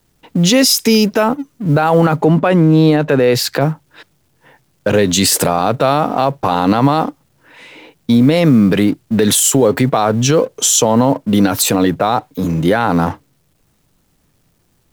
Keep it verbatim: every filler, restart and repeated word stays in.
gestita da una compagnia tedesca, registrata a Panama. I membri del suo equipaggio sono di nazionalità indiana.